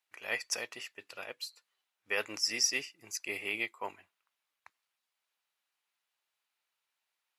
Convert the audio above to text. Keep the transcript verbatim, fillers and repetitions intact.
gleichzeitig betreibst, werden sie sich ins Gehege kommen.